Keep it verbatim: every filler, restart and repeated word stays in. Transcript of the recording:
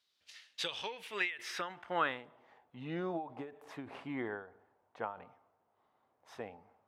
So hopefully at some point you will get to hear Johnny sing.